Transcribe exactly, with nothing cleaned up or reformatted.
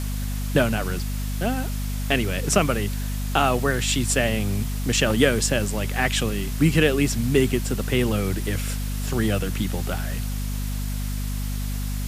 No, not Rose. Uh, anyway, somebody uh, where she's saying, Michelle Yeoh says, like, actually, we could at least make it to the payload if three other people die.